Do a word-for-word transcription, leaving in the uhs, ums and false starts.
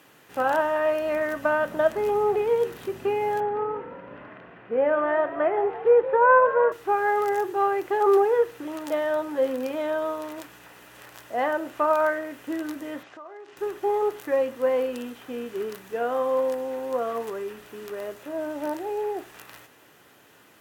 Fire, but nothing did she kill, till at length she saw the farmer boy come whistling down the hill. And for to discourse with him straightway she did go, away she went to honey